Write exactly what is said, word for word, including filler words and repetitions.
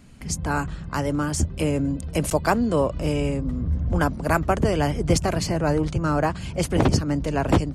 que está además eh, enfocando eh, una gran parte de, la, de esta reserva de última hora, es precisamente la reciente